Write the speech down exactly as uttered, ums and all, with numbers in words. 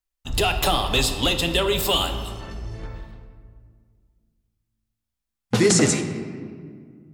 .com is legendary fun. This is